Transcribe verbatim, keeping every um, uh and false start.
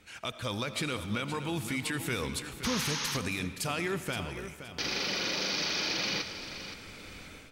A collection of memorable feature films, perfect for the entire family.